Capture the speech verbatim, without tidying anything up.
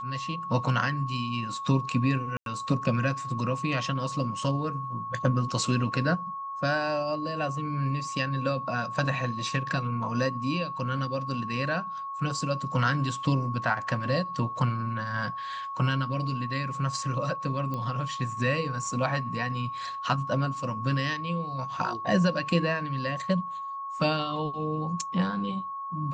ماشي، واكون عندي ستور كبير، ستور كاميرات فوتوغرافي، عشان اصلا مصور بحب التصوير وكده. فوالله العظيم نفسي يعني اللي هو ابقى فاتح الشركه المقاولات دي، اكون انا برضو اللي دايرها، في نفس الوقت يكون عندي ستور بتاع كاميرات، وكون كون انا برضو اللي دايره في نفس الوقت. برضو ما اعرفش ازاي، بس الواحد يعني حاطط امل في ربنا يعني، وعايز ابقى كده يعني من الاخر. ف يعني